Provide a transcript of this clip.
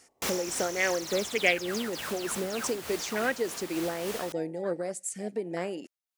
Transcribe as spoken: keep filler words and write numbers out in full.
Police are now investigating, with calls mounting for charges to be laid, although no arrests have been made.